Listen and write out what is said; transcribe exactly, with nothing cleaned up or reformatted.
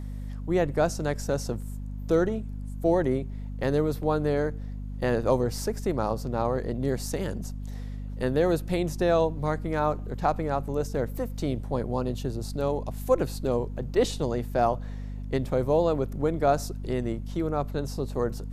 We had gusts in excess of thirty, forty, and there was one there at over sixty miles an hour in near Sands. And there was Painesdale marking out, or topping out the list there at fifteen point one inches of snow. A foot of snow additionally fell in Toivola with wind gusts in the Keweenaw Peninsula towards